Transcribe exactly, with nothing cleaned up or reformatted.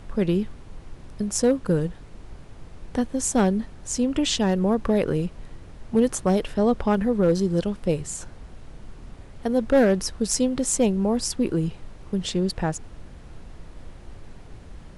pretty, and so good, that the sun seemed to shine more brightly when its light fell upon her rosy little face, and the birds would seem to sing more sweetly when she was passing.